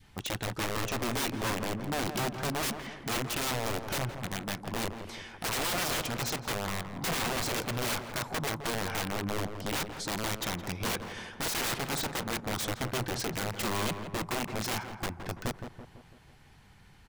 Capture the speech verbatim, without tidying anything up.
Chào tạm gửi cho quý vị gửi đến buổi yêu thương nhất đến cho người thân và bạn bè của mình. Hôm nay chúng ta sẽ cùng bắt đầu sẽ là các khúc đầu tiên là Hà Nội mười ký ức do Mai Trần thể hiện. Và sau đó chúng ta sẽ cập nhật một số thông tin thời sự đáng chú ý để quý vị khán giả cùng thưởng thức.